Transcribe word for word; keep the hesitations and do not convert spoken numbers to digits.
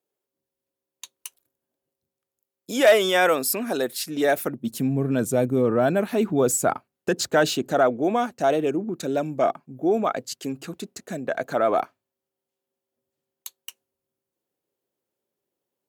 Iyayen yaron sun halarci liyafar bikin murnar zagayowar ranar haihuwarsa ta cika shekara goma tare da rubuta lamba goma a cikin kyaututtukan da aka raba.